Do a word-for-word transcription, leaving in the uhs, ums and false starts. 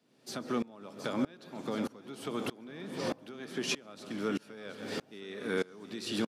simplement leur permettre, encore une fois, de se retourner, de réfléchir à ce qu'ils veulent faire et euh, aux décisions